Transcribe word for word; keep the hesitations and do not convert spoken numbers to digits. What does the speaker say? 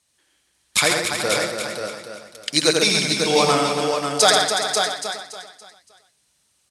台股的一个利多呢，在在在在。